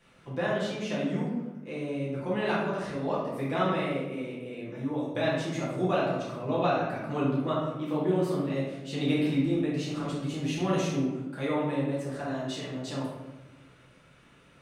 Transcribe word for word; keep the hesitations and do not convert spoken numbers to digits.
הרבה אנשים שהיו בכל מיני להקות אחרות, וגם היו הרבה אנשים שעברו בלהקות שכבר לא בלהקה, כמו לדוגמה איבר ביורנסון שניגן קלידים בין תשעים וחמש עד תשעים ושמונה, שהוא כיום בעצם אחד האנשי המפות.